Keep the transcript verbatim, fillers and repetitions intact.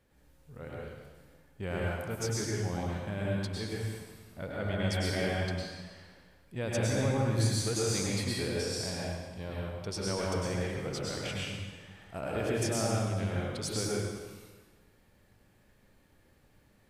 Right. Yeah, yeah that's, that's a good point. point. And if, I, I mean, as we end, yeah, to anyone who's listening to this and, you know, doesn't know what to make of resurrection, uh, if it's on, you know, just the